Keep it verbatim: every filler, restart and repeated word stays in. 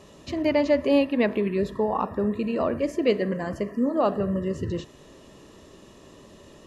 देना चाहते हैं कि मैं अपनी वीडियोस को आप लोगों के लिए और कैसे बेहतर बना सकती हूँ, तो आप लोग मुझे सजेस्ट